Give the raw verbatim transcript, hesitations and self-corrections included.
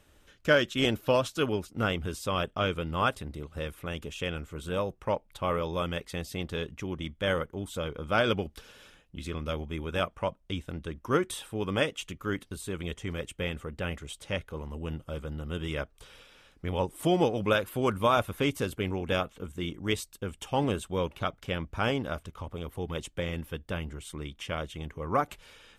Coach Ian Foster will name his side overnight, and he'll have flanker Shannon Frizzell, prop Tyrell Lomax and centre Geordie Barrett also available. New Zealand, though, will be without prop Ethan de Groot for the match. De Groot is serving a two-match ban for a dangerous tackle on the win over Namibia. Meanwhile, former All Black forward Vaea Fifita has been ruled out of the rest of Tonga's World Cup campaign after copping a four-match ban for dangerously charging into a ruck.